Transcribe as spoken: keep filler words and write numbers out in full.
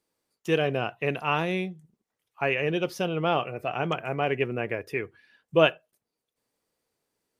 Did I not? And I, I ended up sending him out, and I thought I might, I might have given that guy two, but